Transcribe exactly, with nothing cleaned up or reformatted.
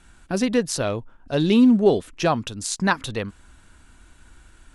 As he did so, a lean wolf jumped and snapped at him.